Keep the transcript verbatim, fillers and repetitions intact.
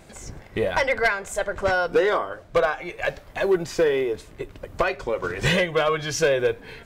Yeah. Underground supper club. They are, but I, I, I wouldn't say it's it, like Fight Club or anything. But I would just say that